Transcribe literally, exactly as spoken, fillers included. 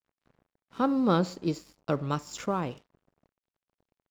Hummus IS A must Try